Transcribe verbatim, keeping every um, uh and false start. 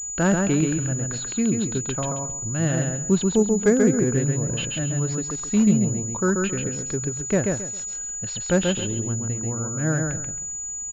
That gave him an excuse to talk with the man who spoke very good English and was exceedingly courteous to his guests, especially when they were American.